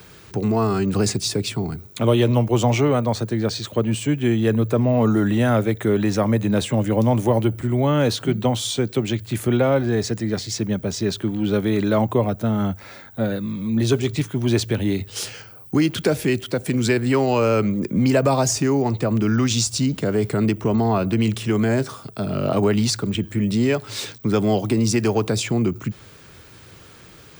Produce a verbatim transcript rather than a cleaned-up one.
Pour moi, une vraie satisfaction. Ouais. Alors, il y a de nombreux enjeux hein, dans cet exercice Croix du Sud. Il y a notamment le lien avec les armées des nations environnantes, voire de plus loin. Est-ce que dans cet objectif-là, cet exercice s'est bien passé? Est-ce que vous avez, là encore, atteint euh, les objectifs que vous espériez? Oui, tout à fait, tout à fait. Nous avions euh, mis la barre assez haut en termes de logistique avec un déploiement à deux mille kilomètres euh, à Wallis, comme j'ai pu le dire. Nous avons organisé des rotations de plus de